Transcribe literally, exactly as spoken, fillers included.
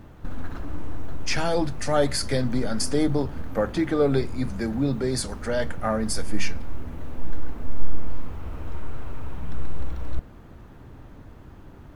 Child trikes can be unstable, particularly if the wheelbase or track are insufficient.